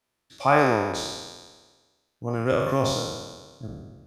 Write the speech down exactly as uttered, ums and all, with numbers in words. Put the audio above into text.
Pylons running right across it.